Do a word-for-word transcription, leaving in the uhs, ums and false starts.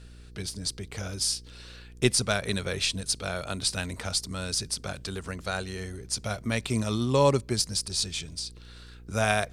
business because it's about innovation, it's about understanding customers, it's about delivering value, it's about making a lot of business decisions that